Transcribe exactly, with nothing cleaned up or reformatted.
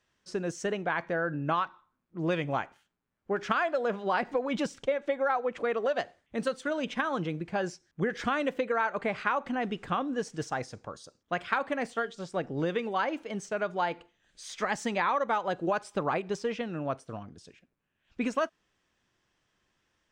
person is sitting back there not living life. We're trying to live life, but we just can't figure out which way to live it. And so it's really challenging because we're trying to figure out, okay, how can I become this decisive person? Like, how can I start just like living life instead of like stressing out about like what's the right decision and what's the wrong decision? Because let's